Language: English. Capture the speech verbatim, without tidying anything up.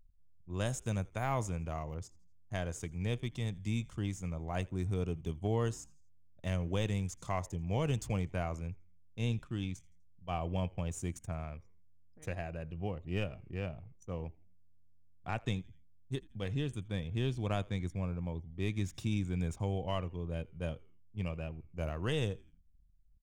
less than one thousand dollars had a significant decrease in the likelihood of divorce, and weddings costing more than twenty thousand dollars increased by one point six times to have that divorce. Yeah, yeah. So I think, but here's the thing. Here's what I think is one of the most biggest keys in this whole article that that you know that that I read.